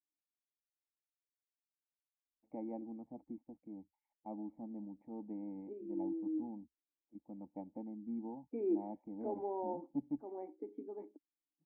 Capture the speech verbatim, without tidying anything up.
Que hay algunos artistas que abusan de mucho de, del Sí, autotune y cuando cantan en vivo, sí, nada que ver, ¿no? como, como este chico que está